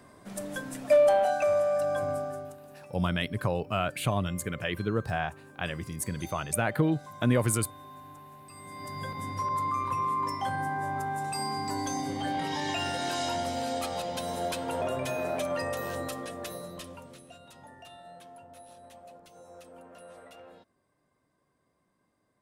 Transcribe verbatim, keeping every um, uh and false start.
Or my mate Nicole, uh, Shannon's going to pay for the repair and everything's going to be fine. Is that cool? And the officers...